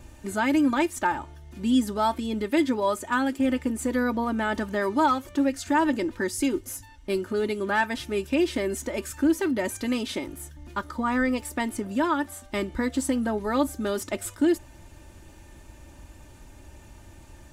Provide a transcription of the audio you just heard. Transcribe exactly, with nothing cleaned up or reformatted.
Exciting lifestyle. These wealthy individuals allocate a considerable amount of their wealth to extravagant pursuits, including lavish vacations to exclusive destinations, acquiring expensive yachts, and purchasing the world's most exclusive